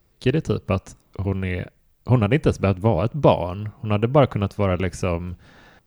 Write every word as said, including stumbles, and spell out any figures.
är det typ att hon är hon hade inte ens behövt vara ett barn. Hon hade bara kunnat vara liksom